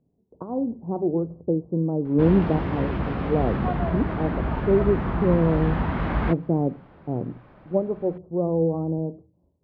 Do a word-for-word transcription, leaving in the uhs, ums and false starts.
I have a workspace in my room that I love. I have a favorite chair. I've got um, wonderful throw on it.